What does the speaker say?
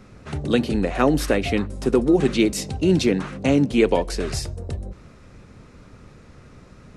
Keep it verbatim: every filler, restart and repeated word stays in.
linking the helm station to the water jets, engine and gearboxes.